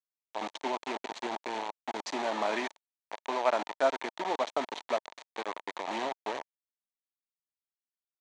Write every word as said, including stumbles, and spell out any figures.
cuando estuvo aquí el presidente de China en Madrid, os puedo garantizar que tuvo bastantes platos, pero lo que comió fue